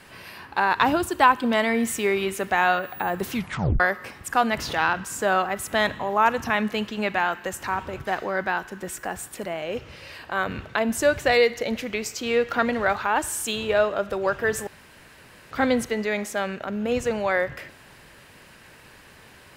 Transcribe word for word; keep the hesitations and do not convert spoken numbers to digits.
Uh, I host a documentary series about uh, the future of work. It's called Next Jobs. So I've spent a lot of time thinking about this topic that we're about to discuss today. Um, I'm so excited to introduce to you Carmen Rojas, C E O of the Workers. Carmen's been doing some amazing work